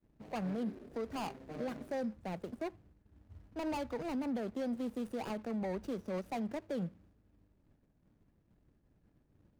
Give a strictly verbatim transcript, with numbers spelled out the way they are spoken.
Quảng Ninh, Phú Thọ, Lạng Sơn và Vĩnh Phúc. Năm nay cũng là năm đầu tiên vê xê xê i công bố chỉ số xanh cấp tỉnh.